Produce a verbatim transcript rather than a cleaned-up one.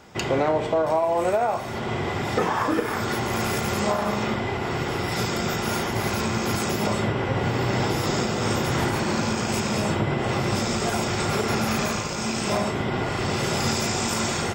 So now we'll start hauling it out.